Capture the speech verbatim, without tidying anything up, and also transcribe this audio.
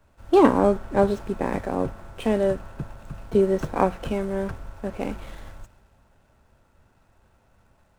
Yeah, I'll, I'll just be back. I'll try to do this off camera. Okay.